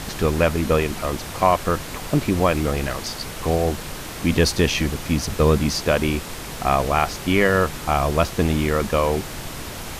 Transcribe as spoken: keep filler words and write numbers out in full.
to eleven billion pounds of copper, twenty-one million ounces of gold. We just issued a feasibility study uh, last year, uh, less than a year ago,